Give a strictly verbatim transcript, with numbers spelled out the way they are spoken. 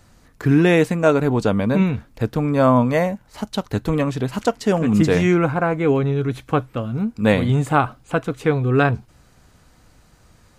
근래의 생각을 해보자면은 음. 대통령의 사적 대통령실의 사적 채용 그러니까 문제, 지지율 하락의 원인으로 짚었던 네. 뭐 인사 사적 채용 논란.